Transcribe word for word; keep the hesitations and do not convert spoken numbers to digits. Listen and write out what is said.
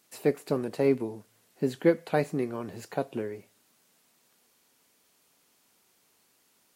fixed on the table, his grip tightening on his cutlery.